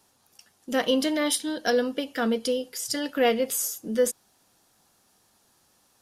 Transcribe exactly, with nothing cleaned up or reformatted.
The International Olympic Committee still credits this